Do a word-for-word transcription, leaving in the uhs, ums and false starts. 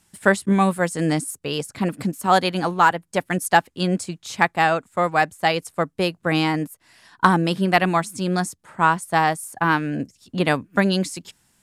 first movers in this space, kind of consolidating a lot of different stuff into checkout for websites, for big brands, um, making that a more seamless process, um, you know, bringing security